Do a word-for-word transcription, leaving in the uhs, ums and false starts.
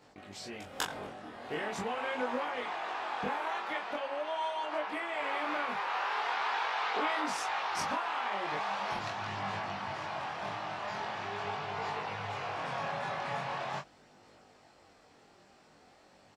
You see. Here's one into right. Back at the wall. The game is tied.